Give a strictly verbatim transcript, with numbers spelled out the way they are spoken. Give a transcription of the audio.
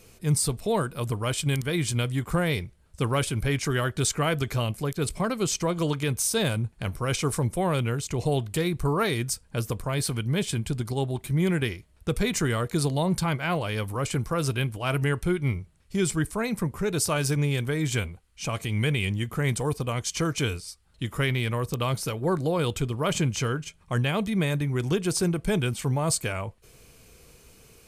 in support of the Russian invasion of Ukraine. The Russian patriarch described the conflict as part of a struggle against sin and pressure from foreigners to hold gay parades as the price of admission to the global community. The patriarch is a longtime ally of Russian President Vladimir Putin. He has refrained from criticizing the invasion, shocking many in Ukraine's Orthodox churches. Ukrainian Orthodox that were loyal to the Russian Church are now demanding religious independence from Moscow